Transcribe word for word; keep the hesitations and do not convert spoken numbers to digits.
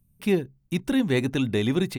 ക്ക് ഇത്രയും വേഗത്തിൽ ഡെലിവറി ചെയ്